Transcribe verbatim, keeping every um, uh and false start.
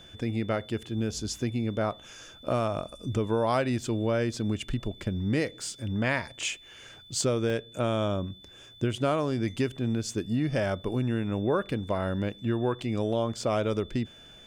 Thinking about giftedness is thinking about uh, the varieties of ways in which people can mix and match so that um, there's not only the giftedness that you have, but when you're in a work environment, you're working alongside other people.